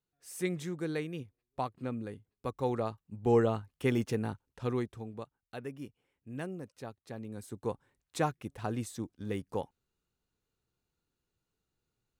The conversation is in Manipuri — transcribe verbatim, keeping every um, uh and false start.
ꯁꯤꯡꯖꯨꯒ ꯂꯩꯅꯤ ꯄꯥꯛꯅꯝ ꯂꯩ ꯄꯀꯧꯔꯥ ꯕꯣꯔꯥ ꯀꯦꯂꯤꯆꯅꯥ ꯊꯔꯣꯏ ꯊꯣꯡꯕ ꯑꯗꯒꯤ ꯅꯪꯅ ꯆꯥꯛ ꯆꯥꯅꯤꯡꯉꯁꯨꯀꯣ ꯆꯥꯛꯀꯤ ꯊꯥꯂꯤꯁꯨ ꯂꯩꯀꯣ꯫